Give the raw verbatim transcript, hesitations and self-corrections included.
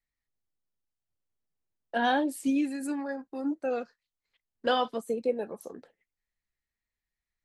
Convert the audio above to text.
Ah, sí, ese es un buen punto. No, pues sí, tienes razón.